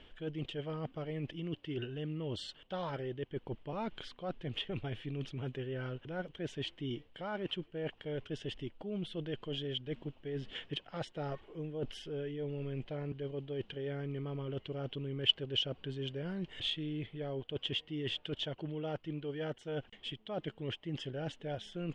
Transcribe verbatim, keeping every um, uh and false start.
că din ceva aparent inutil, lemnos, tare de pe copac, scoatem cel mai finuț material, dar trebuie să știi care ciupercă, trebuie să știi cum să o decojești, decupezi. Deci asta învăț eu momentan de vreo doi trei ani, m-am alăturat unui meșter de șaptezeci de ani și iau tot ce știe și tot ce a acumulat timp de o viață și toate cunoștințele astea sunt